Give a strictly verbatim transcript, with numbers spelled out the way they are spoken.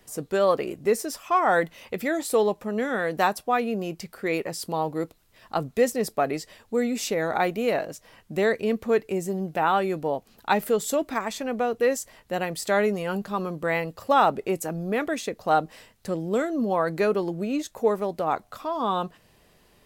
ability. This is hard. If you're a solopreneur, that's why you need to create a small group of business buddies where you share ideas. Their input is invaluable. I feel so passionate about this that I'm starting the Uncommon Brand Club. It's a membership club. To learn more, go to louise corville dot com